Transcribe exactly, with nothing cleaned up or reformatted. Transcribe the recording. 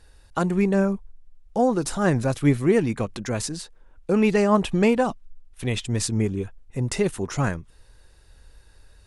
And we know all the time that we've really got the dresses, only they aren't made up, finished Miss Amelia in tearful triumph.